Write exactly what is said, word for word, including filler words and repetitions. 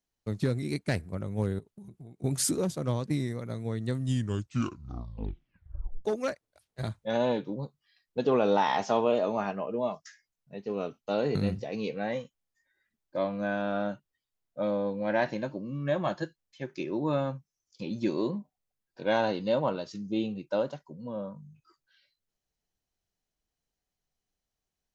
Còn chưa nghĩ cái cảnh gọi là ngồi uống, uống sữa, sau đó thì gọi là ngồi nhâm nhi nói chuyện cũng đấy. À. Ê, cũng nói chung là lạ so với ở ngoài Hà Nội đúng không? Nói chung là tới thì ừ. nên trải nghiệm đấy. Còn uh, uh, ngoài ra thì nó cũng, nếu mà thích theo kiểu uh, nghỉ dưỡng, thực ra thì nếu mà là sinh viên thì tới chắc cũng uh,